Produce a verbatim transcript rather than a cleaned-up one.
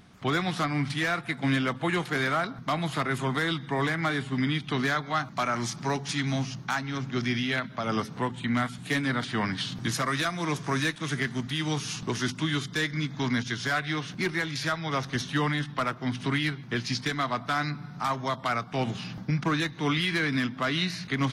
Podemos anunciar que con el apoyo federal vamos a resolver el problema de suministro de agua para los próximos años, yo diría para las próximas generaciones. Desarrollamos los proyectos ejecutivos, los estudios técnicos necesarios y realizamos las gestiones para construir el sistema Batán Agua para Todos, un proyecto líder en el país que nos